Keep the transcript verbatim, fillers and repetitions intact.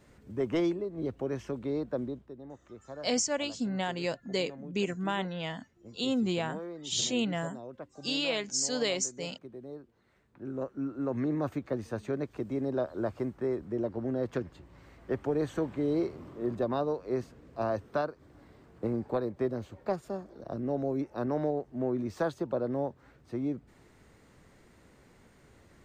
de Galen, y es por eso que también tenemos que dejar a es originario de Birmania, India, China y el sudeste. Las lo, mismas fiscalizaciones que tiene la, la gente de la comuna de Chonchi. Es por eso que el llamado es a estar en cuarentena en sus casas, a no, movi- a no movilizarse para no seguir